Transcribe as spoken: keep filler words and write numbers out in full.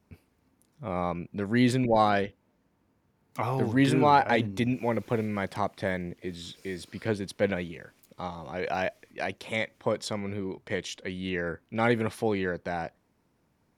Um, the reason why the Oh, reason dude, why I I didn't didn't wanna put him in my top ten is is because it's been a year. Um, I I I can't put someone who pitched a year, not even a full year at that